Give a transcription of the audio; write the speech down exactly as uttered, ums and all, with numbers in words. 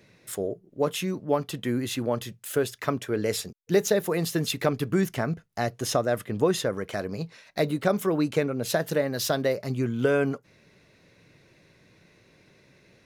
For what you want to do is you want to first come to a lesson. Let's say, for instance, you come to boot camp at the South African Voiceover Academy, and you come for a weekend on a Saturday and a Sunday, and you learn